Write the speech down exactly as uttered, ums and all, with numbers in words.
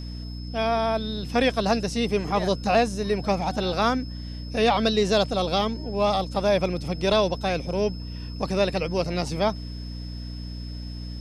الفريق الهندسي في محافظة تعز لمكافحة الألغام يعمل لإزالة الألغام والقذائف المتفجرة وبقايا الحروب وكذلك العبوات الناسفة.